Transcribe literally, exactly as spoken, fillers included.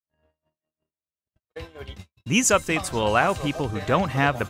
These updates will allow people who don't have the